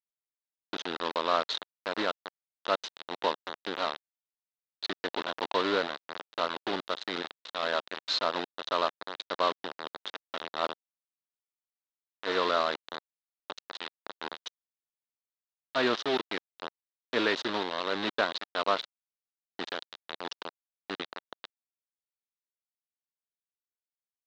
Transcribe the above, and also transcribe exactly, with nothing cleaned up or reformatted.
kysyi rouva Laats, ja Viat katsoi ukolta pyhää. Sitten kun hän koko yön saanut unta silmissä ajatellessaan uutta salaisuudesta valtioneuvostoparin harjoa. Ei ole aikaa, vastasi ulos. Aion suurkirjoittaa, ellei sinulla ole mitään sitä vastaan, lisäsi uskon hyvin.